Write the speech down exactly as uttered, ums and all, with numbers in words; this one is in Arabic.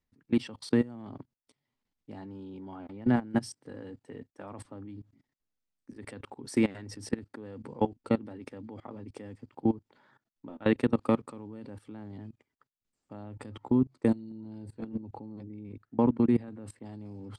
ليه شخصية يعني معيّنة الناس ت ت تعرفها بيه، زي كتكو س يعني سلسلة ك عوكل، بعد كده بوحة، بعد كده كتكوت، بعد كده كركر وباقي الأفلام يعني، فكتكوت كان فيلم كوميدي برضه ليه هدف يعني.